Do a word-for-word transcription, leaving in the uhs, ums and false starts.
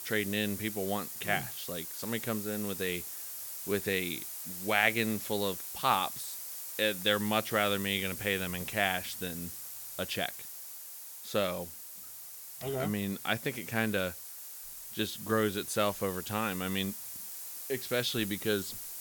trading in. People want cash. Like somebody comes in with a with a wagon full of pops, they're much rather me going to pay them in cash than a check. So, okay. I mean, I think it kind of just grows itself over time. I mean, especially because